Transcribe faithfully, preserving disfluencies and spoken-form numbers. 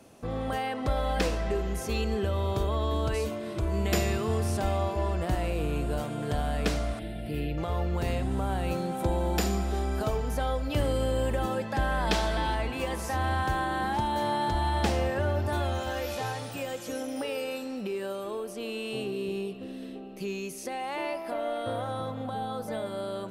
Em ơi đừng xin lỗi, nếu sau này gặp lại thì mong em hạnh phúc, không giống như đôi ta lại lìa xa. Nếu thời gian kia chứng minh điều gì thì sẽ không bao giờ